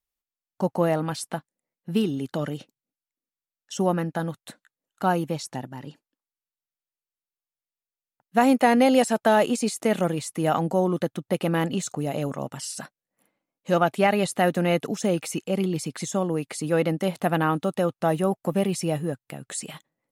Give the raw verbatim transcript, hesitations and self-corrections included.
Kokoelmasta Villitori. Suomentanut Kai Westerberg. Vähintään neljäsataa ISIS-terroristia on koulutettu tekemään iskuja Euroopassa. He ovat järjestäytyneet useiksi erillisiksi soluiksi, joiden tehtävänä on toteuttaa joukko verisiä hyökkäyksiä.